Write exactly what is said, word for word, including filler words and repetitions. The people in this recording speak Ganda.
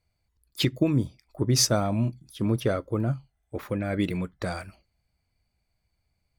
Kikumi ku bisaamu kimu kyakuna ofuna abiri mu ttaano.